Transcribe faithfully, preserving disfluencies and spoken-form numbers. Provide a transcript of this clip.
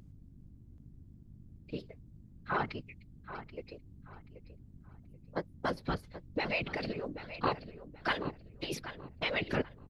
ठीक है, हाँ ठीक है, हाँ ठीक है, हाँ ठीक है, बस बस बस मैं वेट कर रही हूँ, मैं वेट कर रही हूँ, कल प्लीज कल मैं वेट कर